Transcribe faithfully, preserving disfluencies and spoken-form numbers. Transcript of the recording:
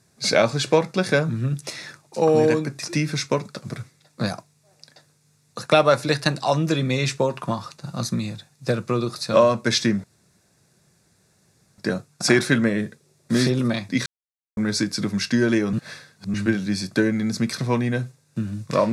Das ist auch ein bisschen sportlich, ja. Mhm. Und ein repetitiver Sport, aber... Ja. Ich glaube, vielleicht haben andere mehr Sport gemacht als wir in dieser Produktion. Ah, bestimmt. Ja, sehr ja. viel mehr. Wir, viel mehr. Ich, wir sitzen auf dem Stühle und mhm. spielen diese Töne in das Mikrofon rein. Mhm.